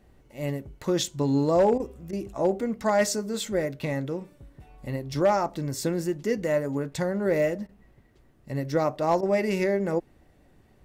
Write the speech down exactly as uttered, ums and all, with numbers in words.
and it pushed below the open price of this red candle, and it dropped, and as soon as it did that, it would have turned red, and it dropped all the way to here. Nope.